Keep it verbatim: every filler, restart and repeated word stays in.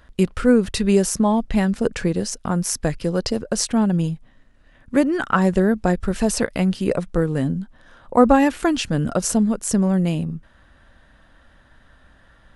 It proved to be a small pamphlet treatise on speculative astronomy, written either by Professor Encke of Berlin or by a Frenchman of somewhat similar name.